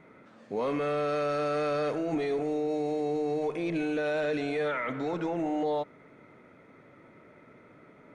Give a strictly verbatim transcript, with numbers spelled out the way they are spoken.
وما أمروا إلا ليعبدوا الله